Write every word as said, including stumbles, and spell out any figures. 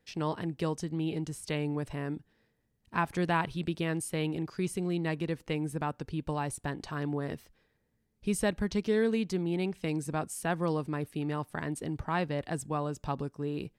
and guilted me into staying with him. After that, he began saying increasingly negative things about the people I spent time with. He said particularly demeaning things about several of my female friends in private as well as publicly.